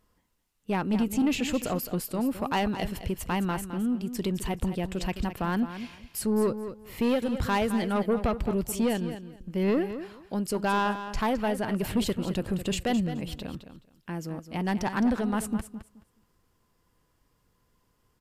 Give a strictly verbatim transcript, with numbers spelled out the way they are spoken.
Ja, medizinische Schutzausrüstung, vor allem F F P zwei Masken, die zu dem Zeitpunkt ja total knapp waren, zu fairen Preisen in Europa produzieren will und sogar teilweise an Geflüchtetenunterkünfte spenden möchte. Also er nannte andere Masken